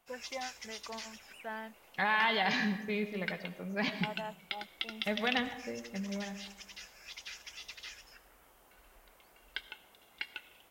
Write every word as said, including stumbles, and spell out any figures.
Cuestión de constar. Ah, ya, sí, sí la cacho, entonces. Es buena, sí, es muy buena.